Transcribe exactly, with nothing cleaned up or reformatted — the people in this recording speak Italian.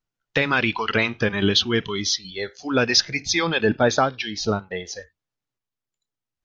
Tema ricorrente nelle sue poesie fu la descrizione del paesaggio islandese.